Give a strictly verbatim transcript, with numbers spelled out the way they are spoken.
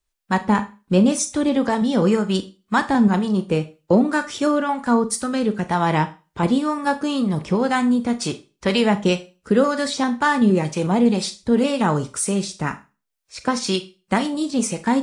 また、メネストレル紙及びマタン紙にて音楽評論家を務める傍ら、パリ音楽院の教壇に立ち、とりわけ、クロード・シャンパーニュやジェマル・レシットレーラを育成した。しかし、第二次世界